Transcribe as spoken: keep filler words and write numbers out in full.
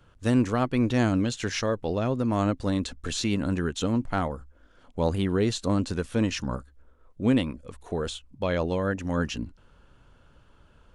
Then, dropping down, Mister Sharp allowed the monoplane to proceed under its own power, while he raced on to the finish mark, winning, of course, by a large margin.